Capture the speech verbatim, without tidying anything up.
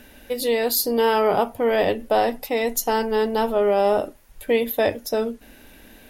Radio Ceará operated by Cayetano Navarro, prefect of